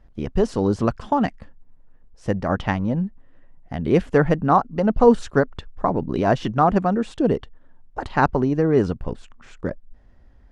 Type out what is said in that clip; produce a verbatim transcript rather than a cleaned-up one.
"The epistle is laconic," said D'Artagnan, "and if there had not been a postscript, probably I should not have understood it. But happily there is a postscript."